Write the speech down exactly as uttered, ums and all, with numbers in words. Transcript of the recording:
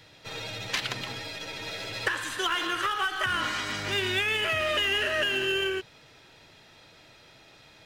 Das ist nur ein Roboter!